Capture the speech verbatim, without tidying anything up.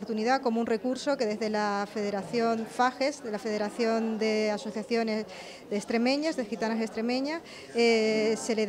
Oportunidad como un recurso que desde la Federación FAGES, de la Federación de Asociaciones de Extremeñas, de Gitanas Extremeñas, eh, se le da